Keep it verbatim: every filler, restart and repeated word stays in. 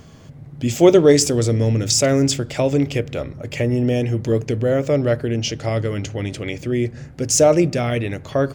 Before the race, there was a moment of silence for Kelvin Kiptum, a Kenyan man who broke the marathon record in Chicago in twenty twenty-three, but sadly died in a car